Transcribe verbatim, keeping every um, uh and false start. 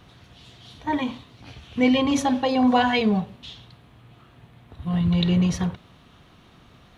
Tali, nilinisan pa yung bahay mo. Ay, nilinisan pa.